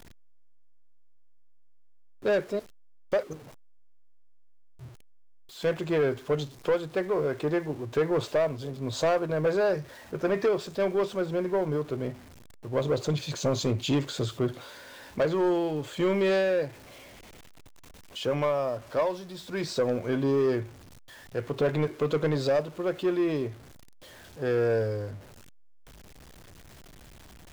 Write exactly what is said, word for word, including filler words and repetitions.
É, tem... Sempre que pode, pode ter, querer ter gostado, a gente não sabe, né? Mas é, eu também tenho, você tem um gosto mais ou menos igual ao meu também. Eu gosto bastante de ficção científica, essas coisas. Mas o filme é chama Caos e Destruição. Ele é protagonizado por aquele é,